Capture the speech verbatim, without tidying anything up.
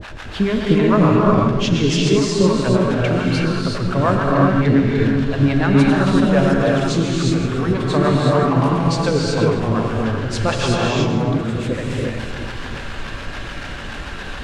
Here the Iran she is still spoken of in terms of regard and hearing, and the announcement of her death was received with a degree of sorrow often bestowed upon her, especially on the faith.